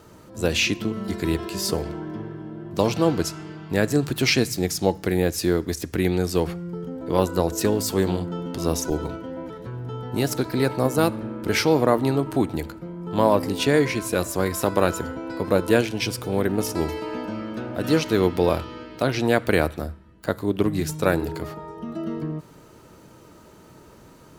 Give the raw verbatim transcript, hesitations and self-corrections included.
защиту и крепкий сон. Должно быть, ни один путешественник смог принять ее гостеприимный зов и воздал телу своему по заслугам. Несколько лет назад пришел в равнину путник, мало отличающийся от своих собратьев по бродяжническому ремеслу. Одежда его была так же неопрятна, как и у других странников.